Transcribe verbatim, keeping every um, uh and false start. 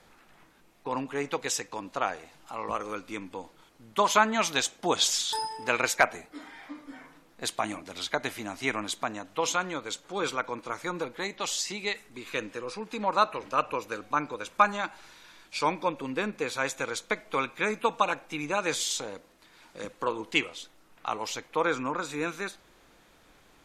con un crédito que se contrae a lo largo del tiempo, dos años después del rescate español, del rescate financiero en España. Dos años después, la contracción del crédito sigue vigente. Los últimos datos, datos del Banco de España, son contundentes a este respecto. El crédito para actividades eh, eh, productivas a los sectores no residentes